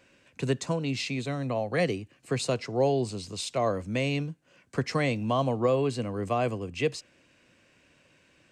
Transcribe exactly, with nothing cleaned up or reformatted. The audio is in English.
to the Tonys she's earned already for such roles as the star of Mame, portraying Mama Rose in a revival of Gypsy,